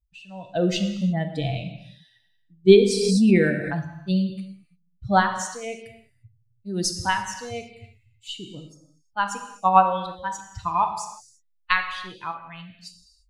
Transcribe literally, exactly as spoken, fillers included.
National Ocean Cleanup Day. This year, I think plastic, it was plastic, shoot, what was it? Plastic bottles or plastic tops actually outranked